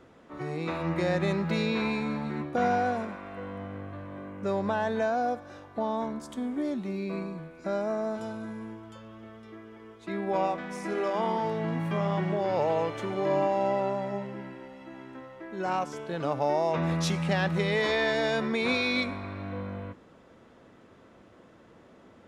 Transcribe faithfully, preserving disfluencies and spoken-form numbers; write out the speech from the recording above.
Pain getting deeper, though my love wants to relieve her. She walks alone from wall to wall, lost in a hall. She can't hear me.